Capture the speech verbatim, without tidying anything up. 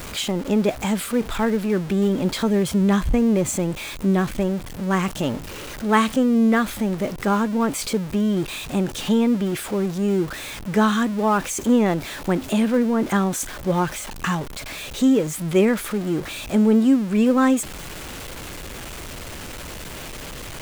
into every part of your being until there's nothing missing, nothing lacking. Lacking nothing that God wants to be and can be for you. God walks in when everyone else walks out. He is there for you. And when you realize